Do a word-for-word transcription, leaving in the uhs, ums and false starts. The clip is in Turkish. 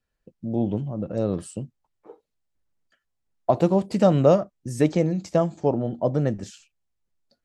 Buldun. Hadi helal olsun. Attack of Titan'da Zeke'nin Titan formunun adı nedir?